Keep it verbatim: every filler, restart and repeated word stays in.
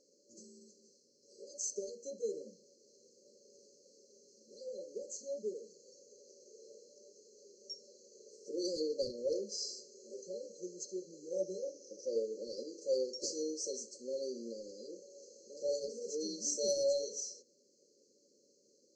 Let's start the bidding. Now, what's your bid? Three hundred dollars. Okay, please give me your bid. For player one. Player two says twenty-nine. Player three says